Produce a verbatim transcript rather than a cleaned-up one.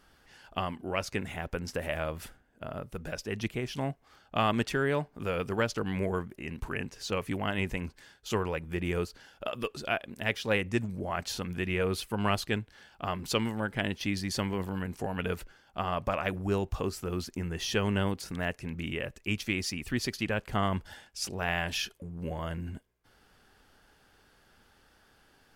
Um, Ruskin happens to have uh, the best educational uh, material. The the rest are more in print. So if you want anything sort of like videos, uh, those, I, actually I did watch some videos from Ruskin. Um, some of them are kind of cheesy, some of them are informative, uh, but I will post those in the show notes, and that can be at H V A C three sixty dot com slash one.